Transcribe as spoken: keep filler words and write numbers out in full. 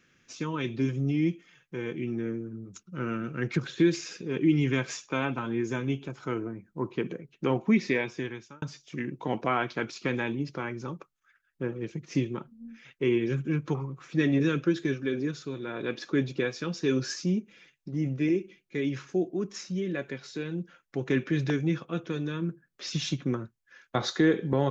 est devenue euh, une, un, un cursus euh, universitaire dans les années quatre-vingt au Québec. Donc oui, c'est assez récent si tu compares avec la psychanalyse, par exemple. Euh, effectivement. Et juste pour finaliser un peu ce que je voulais dire sur la, la psychoéducation, c'est aussi l'idée qu'il faut outiller la personne pour qu'elle puisse devenir autonome psychiquement. Parce que, bon,